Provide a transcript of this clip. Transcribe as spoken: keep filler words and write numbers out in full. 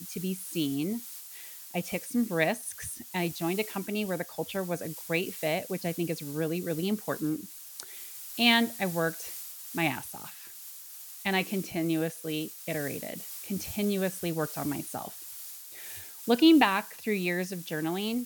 to be seen. I took some risks. I joined a company where the culture was a great fit, which I think is really, really important. And I worked my ass off. And I continuously iterated, continuously worked on myself. Looking back through years of journaling,